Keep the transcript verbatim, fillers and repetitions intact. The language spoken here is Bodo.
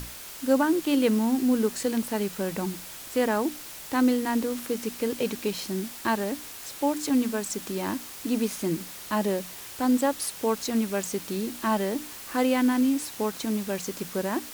गोबां गेलेमु मुलुगसोलोंसालिफोर दं, जेराव तामिलनाडु फिजिकेल एडुकेशन आरो स्पर्ट्स इउनिभार्सिटीआ गिबिसिन आरो पान्जाब स्पर्ट्स इउनिभार्सिटी आरो हारियाणानि स्पर्ट्स इउनिभार्सिटीफोरा